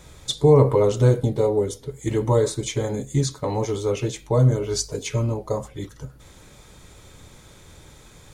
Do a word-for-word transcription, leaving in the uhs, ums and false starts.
Споры порождают недовольство, и любая случайная искра может зажечь пламя ожесточенного конфликта.